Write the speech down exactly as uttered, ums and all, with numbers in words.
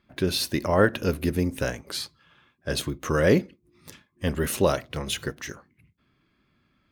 Practice the art of giving thanks as we pray and reflect on Scripture.